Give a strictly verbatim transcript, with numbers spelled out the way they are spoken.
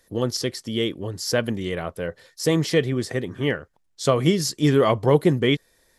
one sixty-eight, one seventy-eight out there. Same shit he was hitting here. So he's either a broken base